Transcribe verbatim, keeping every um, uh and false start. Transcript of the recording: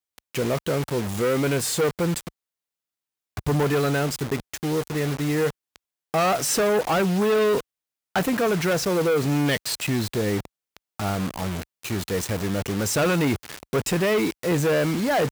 A lockdown called Vermin as Serpent. Primordial announced a big tour for the end of the year. Uh, so I will, I think I'll address all of those next Tuesday um, on Tuesday's Heavy Metal Miscellany. But today is, um, yeah,